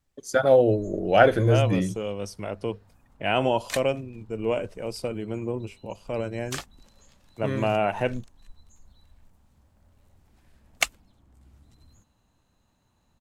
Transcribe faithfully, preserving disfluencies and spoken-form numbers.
بس انا وعارف الناس لا بس دي. ما سمعته. يعني أنا مؤخرا دلوقتي اصلا اليومين دول، مش مؤخرا يعني، امم. لما احب